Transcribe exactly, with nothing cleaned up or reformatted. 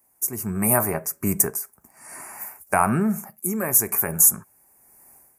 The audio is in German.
Mehrwert bietet. Dann E-Mail-Sequenzen.